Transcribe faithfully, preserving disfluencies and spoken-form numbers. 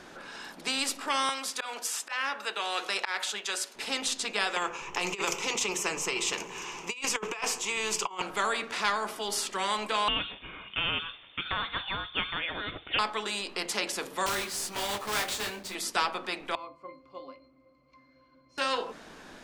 These prongs don't stab the dog, they actually just pinch together and give a pinching sensation. These are best used on very powerful, strong dogs. Properly, it takes a very small correction to stop a big dog from pulling. So,